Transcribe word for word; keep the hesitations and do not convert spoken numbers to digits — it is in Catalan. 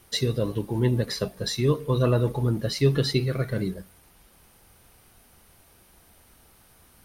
del document d'acceptació o de la documentació que sigui requerida.